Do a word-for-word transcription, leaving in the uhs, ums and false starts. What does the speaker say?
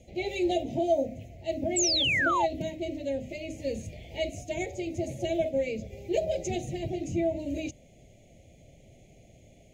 giving them hope and bringing a smile back into their faces and starting to celebrate. Look what just happened here when we